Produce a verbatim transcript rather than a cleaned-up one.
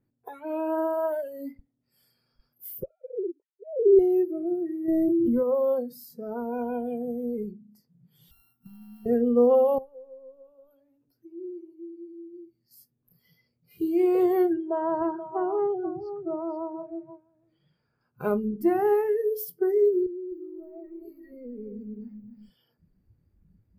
I find favor in your sight. And Lord, please hear my heart's cry. I'm desperately waiting.